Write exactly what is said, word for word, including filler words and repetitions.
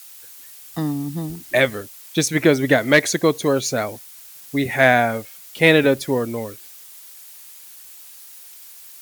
Mm-hmm. Ever. Just because we got Mexico to our south. We have Canada to our north.